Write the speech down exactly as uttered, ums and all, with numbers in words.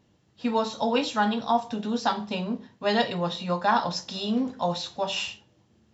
He was always running off to do something, whether it was yoga or skiing or squash.